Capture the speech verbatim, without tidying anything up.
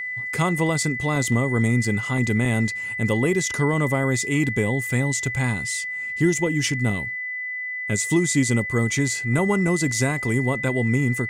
Convalescent plasma remains in high demand, and the latest coronavirus aid bill fails to pass. Here's what you should know. As flu season approaches, no one knows exactly what that will mean for